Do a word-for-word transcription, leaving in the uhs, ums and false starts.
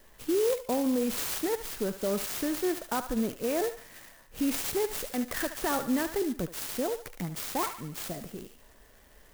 He only snips with those scissors up in the air. He snips and cuts out nothing but silk and satin, said he.